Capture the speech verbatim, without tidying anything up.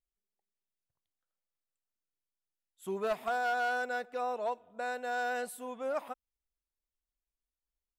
سبحانك ربنا سبحانك